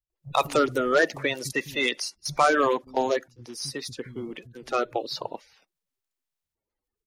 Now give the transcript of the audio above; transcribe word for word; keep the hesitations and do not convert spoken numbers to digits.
After the Red Queen's defeat, Spyro collected the Sisterhood and teleports off.